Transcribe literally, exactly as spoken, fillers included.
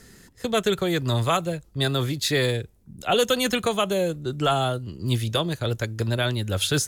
chyba tylko jedną wadę, mianowicie, ale to nie tylko wadę dla niewidomych, ale tak generalnie dla wszystkich.